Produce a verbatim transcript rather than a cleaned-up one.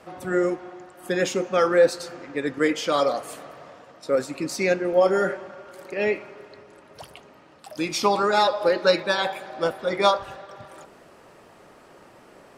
Through, finish with my wrist, and get a great shot off. So as you can see underwater, okay, lead shoulder out, right leg back, left leg up.